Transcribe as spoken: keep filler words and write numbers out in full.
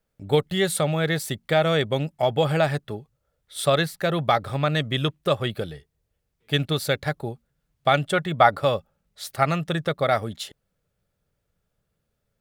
ଗୋଟିଏ ସମୟରେ ଶିକାର ଏବଂ ଅବହେଳା ହେତୁ ସରିସ୍କାରୁ ବାଘମାନେ ବିଲୁପ୍ତ ହୋଇଗଲେ, କିନ୍ତୁ ସେଠାକୁ ପାଞ୍ଚଟି ବାଘ ସ୍ଥାନାନ୍ତରିତ କରାହୋଇଛି ।